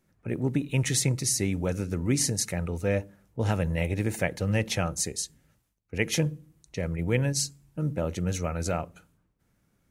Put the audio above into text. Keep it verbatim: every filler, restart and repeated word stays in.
but it will be interesting to see whether the recent scandal there will have a negative effect on their chances. Prediction: Germany winners and Belgium as runners-up.